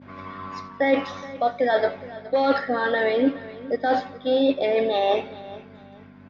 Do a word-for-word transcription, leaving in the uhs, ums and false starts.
Stakes spoken of the book honoring the Tuskegee Airmen.